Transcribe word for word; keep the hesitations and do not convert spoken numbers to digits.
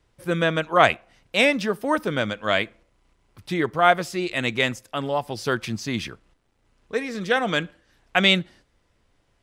Fifth Amendment right and your Fourth Amendment right to your privacy and against unlawful search and seizure. Ladies and gentlemen, I mean,